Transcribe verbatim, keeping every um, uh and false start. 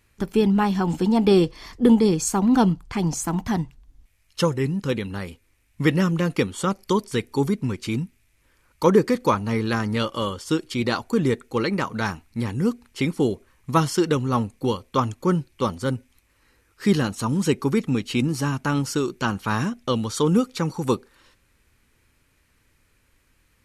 Tập viên Mai Hồng với nhan đề "Đừng để sóng ngầm thành sóng thần". Cho đến thời điểm này, Việt Nam đang kiểm soát tốt dịch covid mười chín. Có được kết quả này là nhờ ở sự chỉ đạo quyết liệt của lãnh đạo Đảng, Nhà nước, Chính phủ và sự đồng lòng của toàn quân, toàn dân. Khi làn sóng dịch covid mười chín gia tăng sự tàn phá ở một số nước trong khu vực,